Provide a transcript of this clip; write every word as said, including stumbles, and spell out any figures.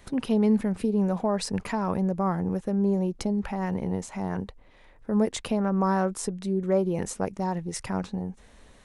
came in from feeding the horse and cow in the barn with a mealy tin pan in his hand, from which came a mild, subdued radiance like that of his countenance.